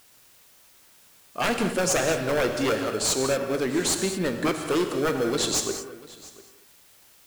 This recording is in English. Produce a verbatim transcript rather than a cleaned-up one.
I confess I have no idea how to sort out whether you're speaking in good faith or maliciously.